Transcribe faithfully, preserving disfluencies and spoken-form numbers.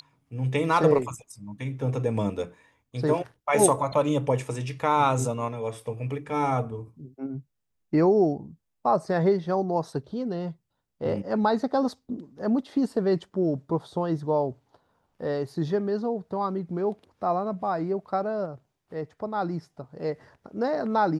Não tem nada para Sei, fazer, assim, não tem tanta demanda. sei. Então, faz só Pô, quatro horinhas, pode fazer de casa, não é um negócio tão complicado. uhum. Eu, ah, assim, a região nossa aqui, né? Hum. É, é mais aquelas. É muito difícil você ver, tipo, profissões igual. É, esses dias mesmo eu tenho um amigo meu que tá lá na Bahia, o cara é tipo analista. É, não é analista.